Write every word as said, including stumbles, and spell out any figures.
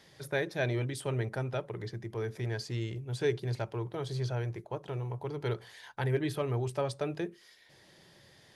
Está hecha a nivel visual, me encanta, porque ese tipo de cine así, no sé de quién es la productora, no sé si es A veinticuatro, no me acuerdo, pero a nivel visual me gusta bastante.